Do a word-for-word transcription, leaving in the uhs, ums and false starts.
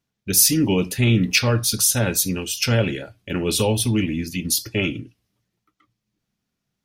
The single attained chart success in Australia and was also released in Spain.